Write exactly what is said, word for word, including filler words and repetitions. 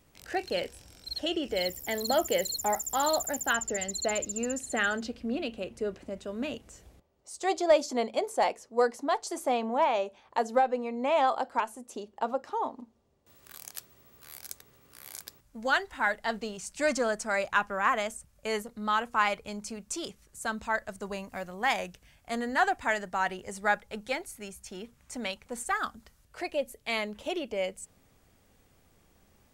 Crickets, katydids, and locusts are all orthopterans that use sound to communicate to a potential mate. Stridulation in insects works much the same way as rubbing your nail across the teeth of a comb. One part of the stridulatory apparatus is modified into teeth, some part of the wing or the leg, and another part of the body is rubbed against these teeth to make the sound. Crickets and katydids